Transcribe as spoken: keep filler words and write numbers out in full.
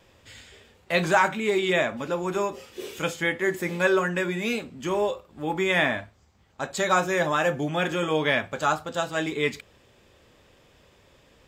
exactly exactly यही है, मतलब वो जो फ्रस्ट्रेटेड सिंगल लौंडे भी नहीं, जो वो भी हैं अच्छे खासे हमारे बूमर जो लोग हैं पचास पचास वाली एज